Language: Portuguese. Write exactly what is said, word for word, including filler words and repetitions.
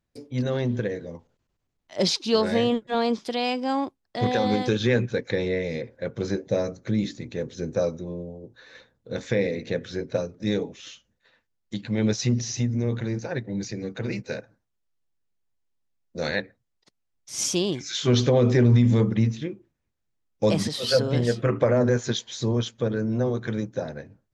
e não entregam, As que não é? ouvem e não entregam, Porque há ah, muita gente a quem é apresentado Cristo e que é apresentado a fé e que é apresentado Deus e que mesmo assim decide não acreditar e que mesmo assim não acredita, não é? sim, Essas pessoas estão a ter livre-arbítrio ou essas Deus já tinha pessoas. preparado essas pessoas para não acreditarem?